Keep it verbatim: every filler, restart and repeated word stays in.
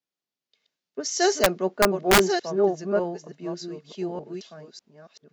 Bruises and broken bones from physical abuse will heal over time.